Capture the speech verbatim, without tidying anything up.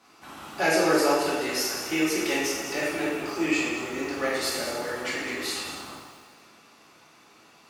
As a result of this, appeals against indefinite inclusion within the register were introduced.